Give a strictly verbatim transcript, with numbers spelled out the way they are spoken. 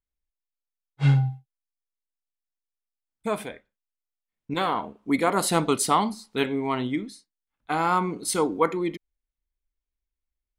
Perfect. Now we got our sampled sounds that we want to use. Um, so what do we do?